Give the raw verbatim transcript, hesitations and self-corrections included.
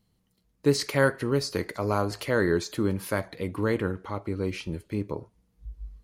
This characteristic allows carriers to infect a greater population of people.